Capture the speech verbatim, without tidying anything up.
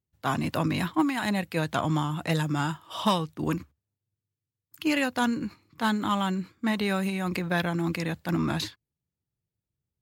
ottaa niitä omia, omia energioita, omaa elämää haltuun. Kirjoitan tämän alan medioihin jonkin verran, olen kirjoittanut myös